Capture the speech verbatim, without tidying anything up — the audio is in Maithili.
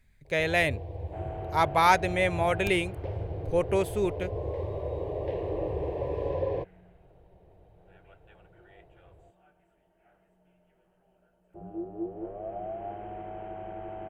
कयलनि आ बादमे मॉडलिंग, फोटोशूट